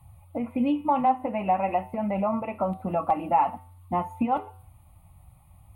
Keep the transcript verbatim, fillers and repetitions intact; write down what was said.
El civismo nace de la relación del hombre con su localidad, nación